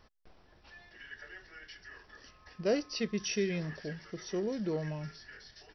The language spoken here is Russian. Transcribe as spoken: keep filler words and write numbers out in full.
дайте вечеринку поцелуй дома.